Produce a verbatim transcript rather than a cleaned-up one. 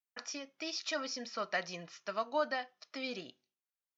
тысяча восемьсот одиннадцатого года в Твери.